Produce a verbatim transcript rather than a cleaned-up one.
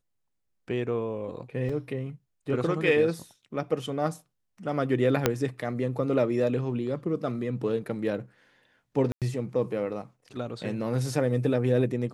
Pero Ok, ok. Yo pero eso es creo lo que que pienso. es, las personas la mayoría de las veces cambian cuando la vida les obliga, pero también pueden cambiar por decisión propia, ¿verdad? Claro, sí. Eh, no necesariamente la vida le tiene